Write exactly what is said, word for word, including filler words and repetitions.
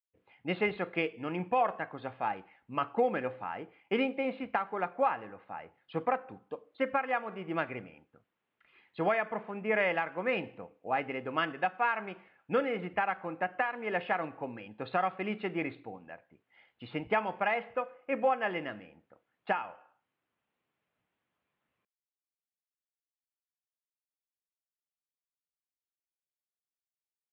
nel senso che non importa cosa fai, ma come lo fai e l'intensità con la quale lo fai, soprattutto se parliamo di dimagrimento. Se vuoi approfondire l'argomento o hai delle domande da farmi, non esitare a contattarmi e lasciare un commento, sarò felice di risponderti. Ci sentiamo presto e buon allenamento. Ciao!